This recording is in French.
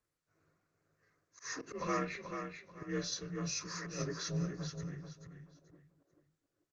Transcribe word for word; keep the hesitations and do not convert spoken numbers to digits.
Foudrage, il y a seulement souffle avec son avec son